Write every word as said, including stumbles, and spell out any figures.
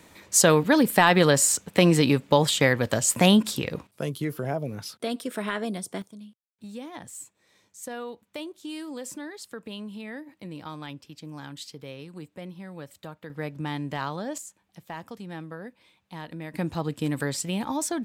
So really fabulous things that you've both shared with us. Thank you. Thank you for having us. Thank you for having us, Bethany. Yes. So thank you, listeners, for being here in the Online Teaching Lounge today. We've been here with Doctor Greg Mandalis, a faculty member at American Public University, and also